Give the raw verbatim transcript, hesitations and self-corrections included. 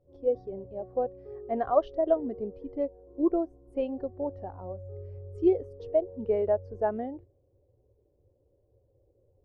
Kirche in Erfurt eine Ausstellung mit dem Titel Udos zehn Gebote aus. Ziel ist, Spendengelder zu sammeln